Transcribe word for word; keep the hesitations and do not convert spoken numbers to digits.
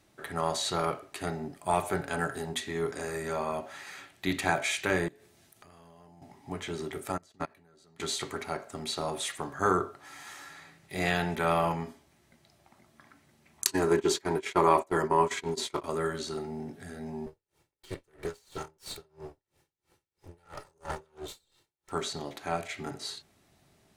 can also can often enter into a uh, detached state, um, which is a defense mechanism just to protect themselves from hurt. And um, you know, they just kind of shut off their emotions to others and, and keep their distance and not allow those personal attachments